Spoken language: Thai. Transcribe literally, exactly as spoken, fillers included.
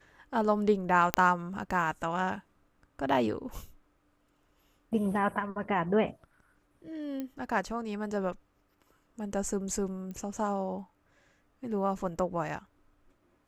อารมณ์ดิ่งดาวตามอากาศแต่ว่าก็ได้อยู่ดิ่งดาวตามอากาศด้วยอืมอากาศช่วงนี้มันจะแบบมันจะซึมซึมเศร้าๆไม่รู้ว่าฝนตกบ่อยอ่ะ